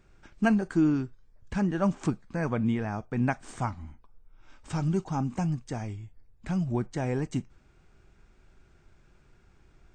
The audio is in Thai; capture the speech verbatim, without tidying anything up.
นั่นก็คือท่านจะต้องฝึกตั้งแต่วันนี้แล้วเป็นนักฟังฟังด้วยความตั้งใจทั้งหัวใจและจิต